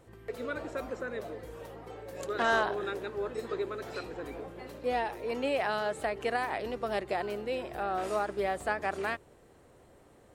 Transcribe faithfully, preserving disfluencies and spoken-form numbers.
Gimana kesan-kesannya Bu? Memenangkan award ini bagaimana kesan-kesan Ibu? Ya, ini uh, saya kira ini penghargaan ini uh, luar biasa karena